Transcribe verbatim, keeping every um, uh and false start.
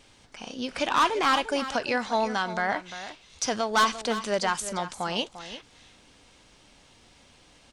Okay, you could automatically put your whole number to the left of the decimal point.